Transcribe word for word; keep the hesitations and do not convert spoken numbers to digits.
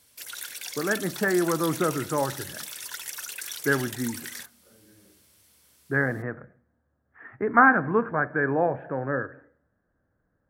But let me tell you where those others are today. They're with Jesus. They're in heaven. It might have looked like they lost on earth.